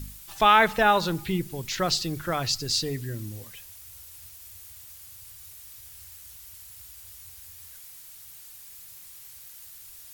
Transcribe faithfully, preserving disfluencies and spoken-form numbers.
five thousand people trusting Christ as Savior and Lord.